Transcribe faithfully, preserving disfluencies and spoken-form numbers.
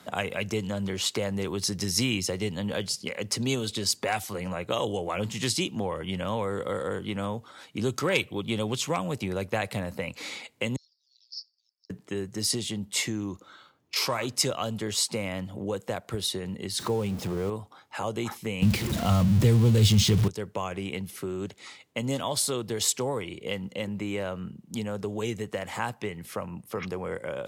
I, I didn't understand that it was a disease. I didn't. I just, yeah, to me, it was just baffling. Like, oh, well, why don't you just eat more? You know, or, or, or you know, you look great. Well, you know, what's wrong with you? Like that kind of thing. And the decision to try to understand what that person is going through, how they think, um, their relationship with their body and food, and then also their story and and the um, you know, the way that that happened from from the where uh,